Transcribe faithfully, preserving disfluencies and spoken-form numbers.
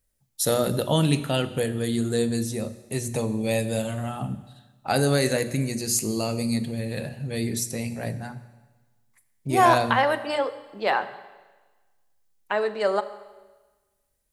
So the only culprit where you live is your is the weather around. Otherwise, I think you're just loving it where where you're staying right now. You Yeah, have I would be, a, yeah, I would be a lot.